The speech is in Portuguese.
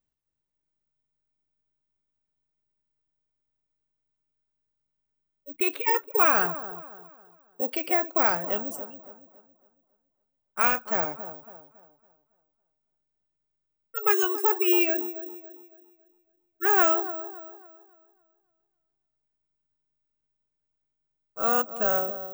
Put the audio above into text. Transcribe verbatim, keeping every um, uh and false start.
O que que é aquá? O que que é aquá? Eu não sei. Ah, tá. Ah, mas eu não sabia. Não. Ah, tá.